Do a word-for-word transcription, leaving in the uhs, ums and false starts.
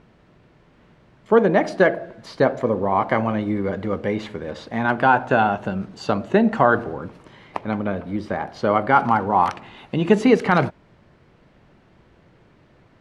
For the next step, step for the rock, I want to uh, do a base for this. And I've got uh, some, some thin cardboard, and I'm going to use that. So I've got my rock. And you can see it's kind of